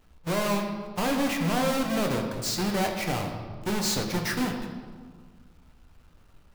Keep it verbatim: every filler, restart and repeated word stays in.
Well, I wish my old mother could see that child. He is such a treat.